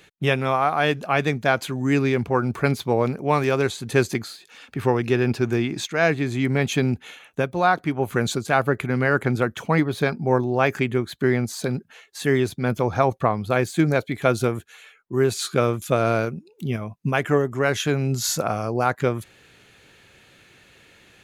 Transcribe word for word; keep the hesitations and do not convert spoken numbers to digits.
Yeah, no, I I think that's a really important principle. And one of the other statistics, before we get into the strategies, you mentioned that Black people, for instance, African Americans, are twenty percent more likely to experience serious mental health problems. I assume that's because of risk of, uh, you know, microaggressions, uh, lack of